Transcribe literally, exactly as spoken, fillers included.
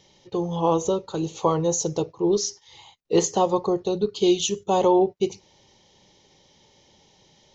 Tom Rosa, Califórnia, Santa Cruz, estava cortando queijo para o piquenique.